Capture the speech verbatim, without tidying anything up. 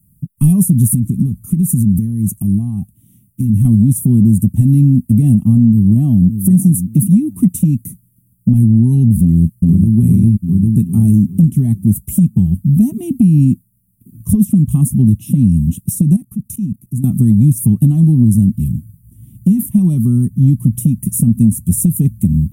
I also just think that, look, criticism varies a lot in how useful it is depending, again, on the realm. For instance, if you critique my worldview or the way or the, that I interact with people, that may be close to impossible to change. So that critique is not very useful, and I will resent you. If, however, you critique something specific and